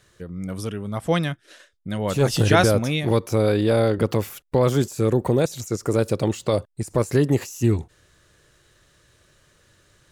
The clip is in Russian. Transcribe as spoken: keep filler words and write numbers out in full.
взрывы на фоне. Вот. Честно, а сейчас ребят, мы... Вот э, я готов положить руку на сердце и сказать о том, что из последних сил